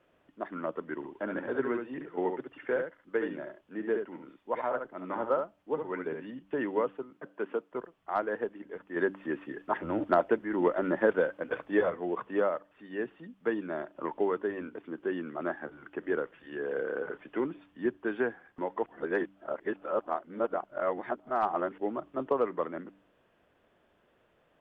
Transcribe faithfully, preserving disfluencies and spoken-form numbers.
نحن نعتبر أن هذا الوزير هو باتفاق بين نداء تونس وحركة النهضة، وهو الذي سيواصل التستر على هذه الاختيارات السياسية. نحن نعتبر أن هذا الاختيار هو اختيار سياسي بين القوتين الاثنتين معناها الكبيرة في في تونس، يتجه موقف لديه مدى وحتى على الحكومة ننتظر البرنامج.